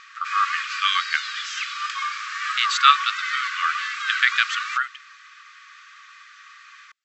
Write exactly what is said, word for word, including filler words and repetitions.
Oh, okay. He'd stopped at the food mart and picked up some fruit.